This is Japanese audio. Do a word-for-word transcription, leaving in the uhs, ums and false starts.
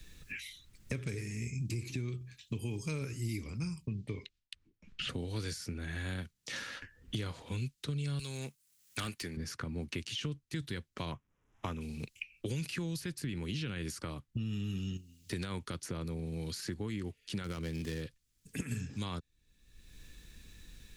やっぱり劇場の方がいいわな、本当。そうですね。いや本当にあのなんていうんですか、もう劇場っていうとやっぱあの音響設備もいいじゃないですか。うん。でなおかつあのすごい大きな画面でまあ